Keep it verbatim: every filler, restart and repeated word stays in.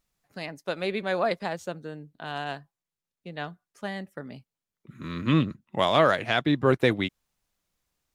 plans, but maybe my wife has something, uh, you know, planned for me. Mm-hmm. Well, all right. Happy birthday week.